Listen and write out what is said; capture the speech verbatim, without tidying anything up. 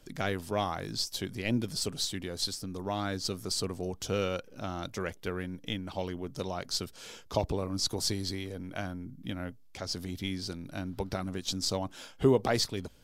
gave rise to the end of the sort of studio system, the rise of the sort of auteur uh, director in, in Hollywood, the likes of Coppola and Scorsese and, and you know, Cassavetes and, and Bogdanovich and so on, who are basically the